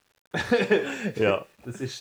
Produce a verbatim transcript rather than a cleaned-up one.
Ja, das ist